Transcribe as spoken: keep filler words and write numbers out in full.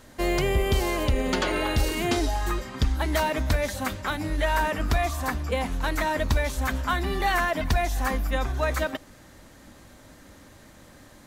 Under the pressure, under the pressure, yeah, under the pressure, under the pressure. If you put your